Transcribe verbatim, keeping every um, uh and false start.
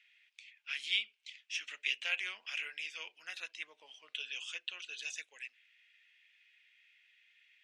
Allí, su propietario ha reunido un atractivo conjunto de objetos desde hace cuarenta años.